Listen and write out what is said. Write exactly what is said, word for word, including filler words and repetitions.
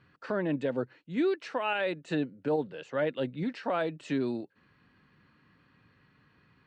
current endeavor, you tried to build this, right? Like you tried to